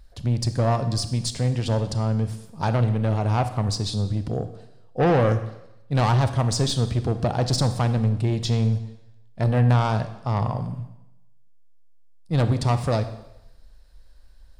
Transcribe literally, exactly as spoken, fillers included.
to me to go out and just meet strangers all the time if I don't even know how to have conversations with people. Or, you know, I have conversations with people, but I just don't find them engaging, and they're not, um, you know, we talk for like